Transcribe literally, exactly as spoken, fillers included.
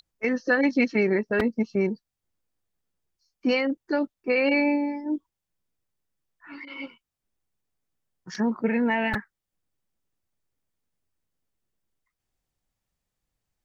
Está difícil, está difícil. Siento que no se me ocurre nada.